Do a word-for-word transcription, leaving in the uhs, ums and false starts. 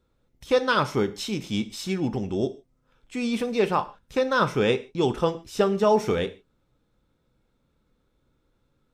天钠水气体吸入中毒。据医生介绍，天钠水又称香蕉水。